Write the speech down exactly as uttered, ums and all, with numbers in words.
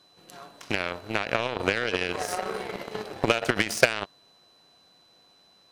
No, not, oh, there it is. Well, that would be sound.